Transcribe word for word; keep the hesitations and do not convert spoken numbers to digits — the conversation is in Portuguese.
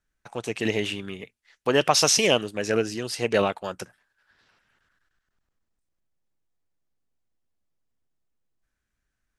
contra aquele regime. Poderia passar cem anos, mas elas iam se rebelar contra.